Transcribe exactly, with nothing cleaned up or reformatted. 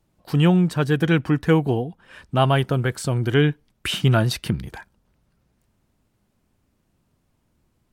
군용 자재들을 불태우고 남아있던 백성들을 피난시킵니다.